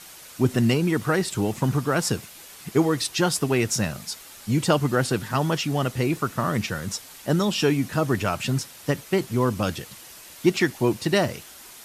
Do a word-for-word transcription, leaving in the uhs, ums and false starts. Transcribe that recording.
with the Name Your Price tool from Progressive. It works just the way it sounds. You tell Progressive how much you want to pay for car insurance, and they'll show you coverage options that fit your budget. Get your quote today